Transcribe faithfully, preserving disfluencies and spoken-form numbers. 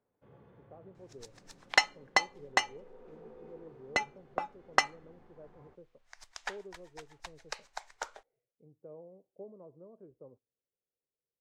Estava em poder, Santos reelegeu, e não se reelegeu, enquanto a economia não estivesse em recessão. Todas as vezes sem exceção. Então, como nós não acreditamos